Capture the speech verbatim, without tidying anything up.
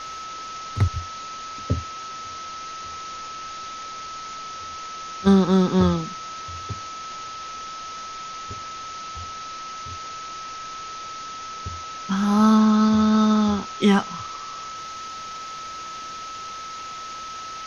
うんうんうん。ああ、いや